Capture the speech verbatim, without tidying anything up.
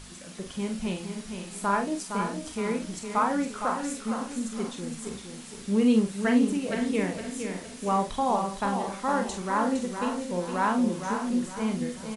of the campaign, Silas Finn carried his fiery cross through the constituency, winning frenzied adherents, while Paul found it hard to rally the faithful round the drooping standard.